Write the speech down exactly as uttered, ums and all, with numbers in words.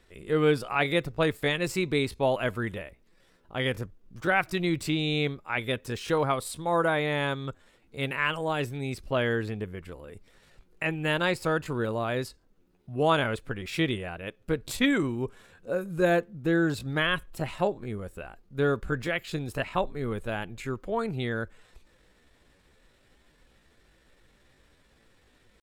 It was, I get to play fantasy baseball every day. I get to draft a new team. I get to show how smart I am in analyzing these players individually. And then I started to realize, one, I was pretty shitty at it, but two, uh, that there's math to help me with that. There are projections to help me with that. And to your point here,